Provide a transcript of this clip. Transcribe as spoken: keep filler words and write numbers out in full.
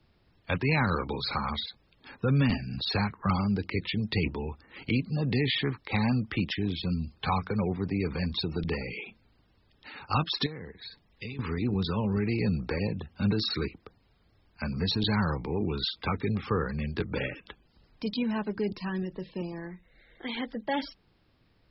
At the Arable's house, the men sat round the kitchen table, eating a dish of canned peaches and talking over the events of the day. Upstairs, Avery was already in bed and asleep, and Missus Arable was tucking Fern into bed. Did you have a good time at the fair? I had the best